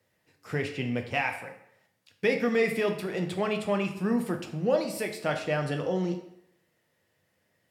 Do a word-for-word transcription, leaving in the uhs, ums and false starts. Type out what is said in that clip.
Christian McCaffrey. Baker Mayfield in twenty twenty threw for twenty-six touchdowns and only